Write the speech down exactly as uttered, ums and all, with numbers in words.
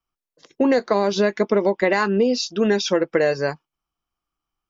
Una cosa que provocarà més d'una sorpresa.